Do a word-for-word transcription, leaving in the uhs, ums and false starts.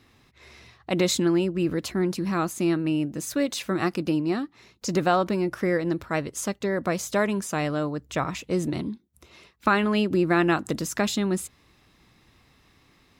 Additionally, we return to how Sam made the switch from academia to developing a career in the private sector by starting Silo with Josh Isman. Finally, we round out the discussion with